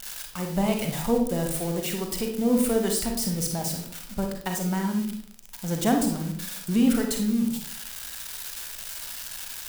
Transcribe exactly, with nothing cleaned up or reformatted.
I beg and hope, therefore, that you will take no further steps in this matter, but as a man, as a gentleman, leave her to me.